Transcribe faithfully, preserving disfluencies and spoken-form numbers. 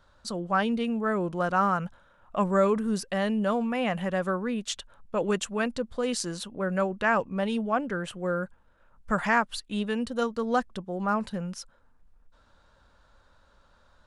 A winding road led on, a road whose end no man had ever reached, but which went to places where no doubt many wonders were, perhaps even to the Delectable Mountains.